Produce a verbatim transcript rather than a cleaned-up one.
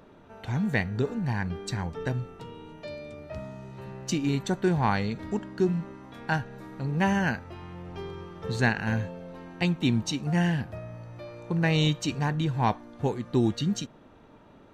thoáng vẻ ngỡ ngàng chào Tâm. Chị cho tôi hỏi út cưng. À, Nga. Dạ, anh tìm chị Nga. Hôm nay chị Nga đi họp hội tù chính trị